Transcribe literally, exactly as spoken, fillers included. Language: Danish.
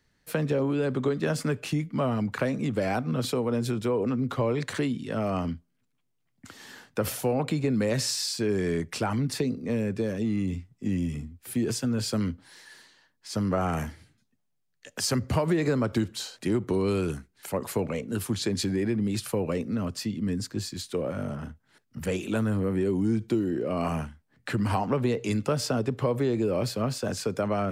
fandt jeg ud af, begyndte jeg sådan at kigge mig omkring i verden, og så, hvordan det var under den kolde krig, og der foregik en masse øh, klamme ting øh, der i, i firserne, som, som var, som påvirkede mig dybt. Det er jo både folk forurenede fuldstændig, det er det mest forurenende årti i menneskets historie. Hvalerne var ved at uddø, og København var ved at ændre sig, og det påvirkede også os. Altså, der var